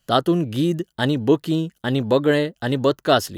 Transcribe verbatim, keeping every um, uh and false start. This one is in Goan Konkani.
तातूंत गीद आनी बकीं आनी बगळे आनी बदकां आसलीं.